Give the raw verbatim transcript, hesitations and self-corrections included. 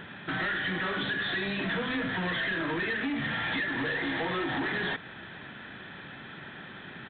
First two thousand sixteen Toyota Foreskin Racing. Get ready for the greatest.